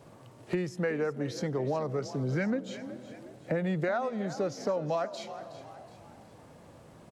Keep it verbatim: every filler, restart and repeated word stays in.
He's made every single one of us in his image, and he values us so much